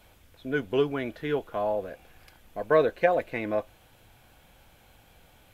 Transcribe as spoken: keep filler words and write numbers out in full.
some new blue-winged teal call that my brother Kelly came up